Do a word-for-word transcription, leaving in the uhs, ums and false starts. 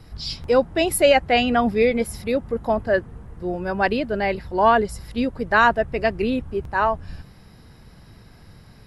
Eu pensei até em não vir nesse frio por conta do meu marido, né? Ele falou, olha, esse frio, cuidado, vai pegar gripe e tal.